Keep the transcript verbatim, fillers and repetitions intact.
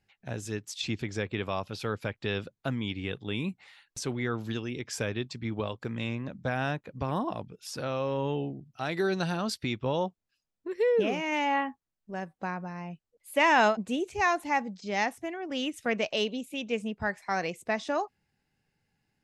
as its chief executive officer effective immediately. So we are really excited to be welcoming back Bob. So Iger in the house, people. Woohoo! Yeah. Love Bob. So details have just been released for the A B C Disney Parks Holiday Special.